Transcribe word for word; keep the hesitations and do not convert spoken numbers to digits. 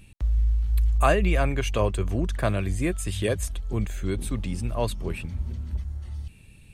All die angestaute Wut kanalisiert sich jetzt und führt zu diesen Ausbrüchen.